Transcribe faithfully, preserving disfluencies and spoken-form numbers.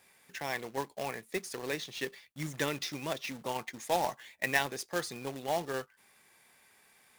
trying to work on and fix the relationship, you've done too much, you've gone too far, and now this person no longer